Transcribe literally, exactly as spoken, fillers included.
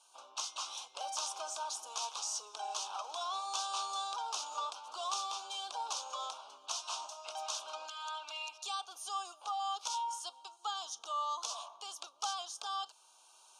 Петя сказал, что я красивая. В голову мне дало. Ведь между нами я танцую вок, забиваешь гол, ты сбиваешь ног.